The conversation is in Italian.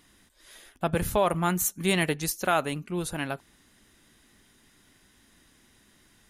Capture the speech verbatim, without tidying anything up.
La performance viene registrata e inclusa nella